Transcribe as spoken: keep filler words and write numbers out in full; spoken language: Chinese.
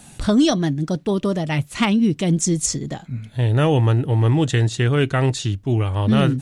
朋友们能够多多的来参与跟支持的。嗯，那我们我们目前协会刚起步了哈、嗯，那